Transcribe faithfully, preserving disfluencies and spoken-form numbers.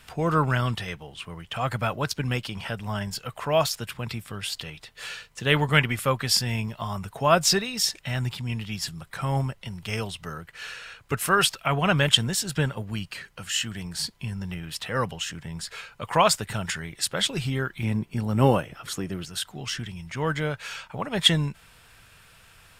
Porter Roundtables, where we talk about what's been making headlines across the twenty-first state. Today we're going to be focusing on the Quad Cities and the communities of Macomb and Galesburg. But first, I want to mention this has been a week of shootings in the news, terrible shootings across the country, especially here in Illinois. Obviously, there was the school shooting in Georgia. I want to mention